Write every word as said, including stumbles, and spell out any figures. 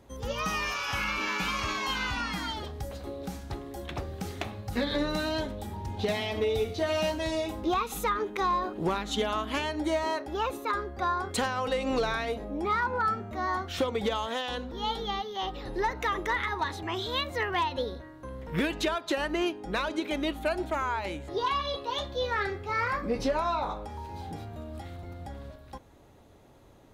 Jenny, Jenny. Yes, Uncle. Wash your hand yet? Yes, Uncle. Toweling like? No, Uncle. Show me your hand. Yeah, yeah, yeah. Look, Uncle, I washed my hands already. Good job, Jenny. Now you can eat French fries. Yay, thank you, Uncle. Good job.